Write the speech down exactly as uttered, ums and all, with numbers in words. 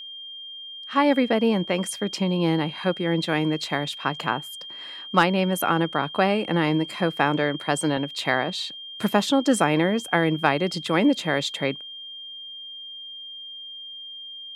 Hi, everybody, and thanks for tuning in. I hope you're enjoying the Cherish podcast. My name is Anna Brockway, and I am the co-founder and president of Cherish. Professional designers are invited to join the Cherish trade